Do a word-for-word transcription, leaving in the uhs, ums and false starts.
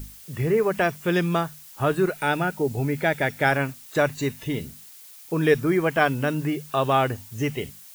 धेरैवटा फिल्ममा हजुरआमाको भूमिकाका कारण चर्चित थिइन्। उनले दुईवटा नन्दी अवार्ड जितिन्।